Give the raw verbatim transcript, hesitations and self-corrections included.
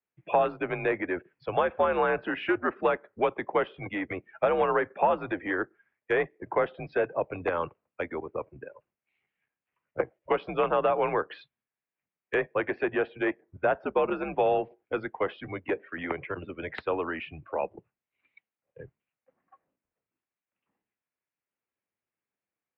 positive and negative. So my final answer should reflect what the question gave me. I don't want to write positive here. Okay, the question said up and down. I go with up and down. Right. Questions on how that one works? Okay, like I said yesterday, that's about as involved as a question would get for you in terms of an acceleration problem. Okay.